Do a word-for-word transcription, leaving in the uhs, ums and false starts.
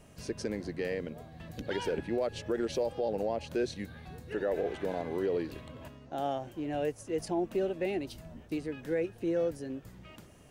six innings a game, and like I said, if you watched regular softball and watched this, you'd figure out what was going on real easy. Uh, you know, it's it's home field advantage. These are great fields, and